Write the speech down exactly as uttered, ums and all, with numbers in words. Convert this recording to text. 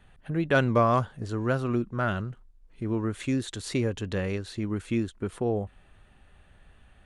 Henry Dunbar is a resolute man. He will refuse to see her today as he refused before.